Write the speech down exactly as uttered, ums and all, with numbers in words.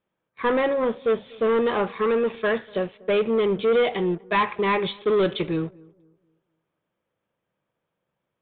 Herman was the son of Herman the First of Baden and Judith and Baknag Sulujagu.